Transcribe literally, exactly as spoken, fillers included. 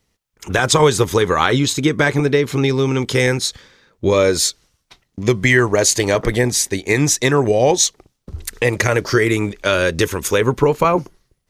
that's always the flavor I used to get back in the day from the aluminum cans, was the beer resting up against the ins, inner walls and kind of creating a different flavor profile.